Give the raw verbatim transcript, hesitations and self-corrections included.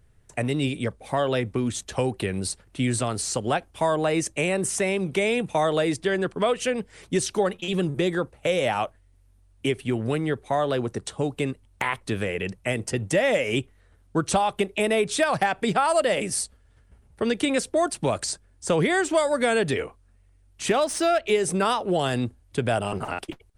And then you get your Parlay Boost tokens to use on select parlays and same-game parlays during the promotion. You score an even bigger payout if you win your parlay with the token activated. And today, we're talking N H L. Happy holidays from the King of Sportsbooks. So here's what we're going to do. Chelsea is not one to bet on hockey.